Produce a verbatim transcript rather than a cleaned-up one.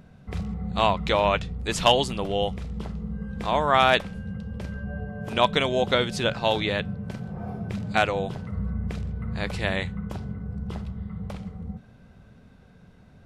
Oh god, there's holes in the wall. Alright. Not gonna walk over to that hole yet. At all. Okay.